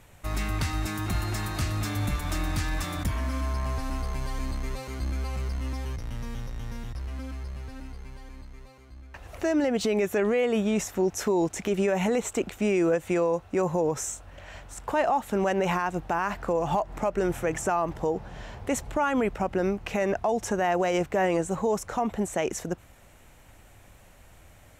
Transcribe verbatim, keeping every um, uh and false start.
Thermal imaging is a really useful tool to give you a holistic view of your, your horse. Quite often when they have a back or a hop problem, for example, this primary problem can alter their way of going as the horse compensates for the